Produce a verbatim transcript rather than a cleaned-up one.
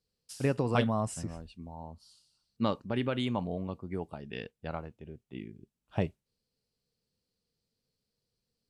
ありがとうございます。はい、お願いします。まあ、バリバリ今も音楽業界でやられてるっていう。はい。